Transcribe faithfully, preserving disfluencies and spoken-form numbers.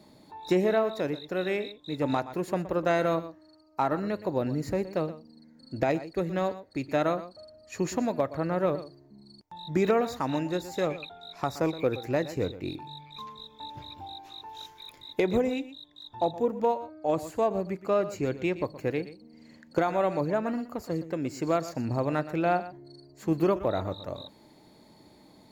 चेहरा और चरित्र रे निज मातृ संप्रदायर आरण्यक बन्ही सहित दायित्वहीन पितार सुषम गठनर विरल सामंजस्य हासिल करथिला झियटी। एभली अपूर्व अस्वाभाविक झियटीए पक्षरे ग्रामर महिला मानक सहित मिशिबार संभावना थिला सुदूर पराहत।